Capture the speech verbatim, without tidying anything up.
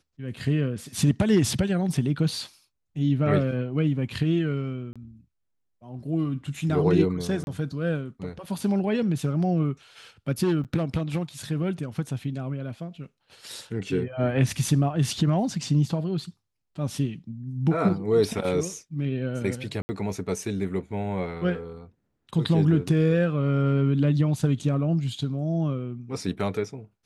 Il va créer. Euh, c'est, c'est pas les, c'est pas l'Irlande, c'est l'Écosse. Et il va, oui. euh, ouais, il va créer. Euh, en gros, toute une le armée royaume, écossaise, euh... en fait, ouais, ouais. Pas, pas forcément le royaume, mais c'est vraiment, euh, bah, tu sais, plein, plein de gens qui se révoltent et en fait, ça fait une armée à la fin, tu vois. Okay. Et, euh, est-ce que c'est mar... et ce qui est marrant, c'est que c'est une histoire vraie aussi. Enfin, c'est beaucoup. Ah, ouais, ça, ça, vois, mais, euh... ça explique un peu comment s'est passé le développement. Euh... Ouais. Contre okay, l'Angleterre, de... euh, l'alliance avec l'Irlande, justement. Euh... Ouais, c'est hyper intéressant.